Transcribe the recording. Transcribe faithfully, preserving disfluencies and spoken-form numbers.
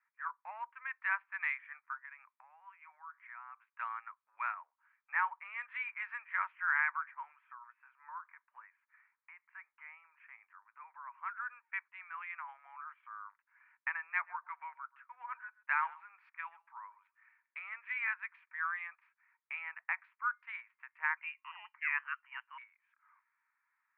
your ultimate destination for getting all your jobs done well. Now, Angie isn't just your average home services marketplace. It's a game changer with over one hundred fifty million homeowners served and a network of over two hundred thousand skilled pros. Angie has experience and expertise to tackle all your needs.